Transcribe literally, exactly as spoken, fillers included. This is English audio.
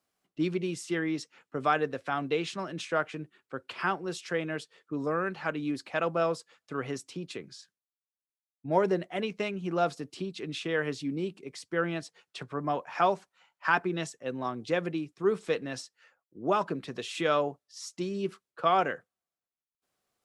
D V D series provided the foundational instruction for countless trainers who learned how to use kettlebells through his teachings. More than anything, he loves to teach and share his unique experience to promote health, happiness, and longevity through fitness. Welcome to the show, Steve Cotter.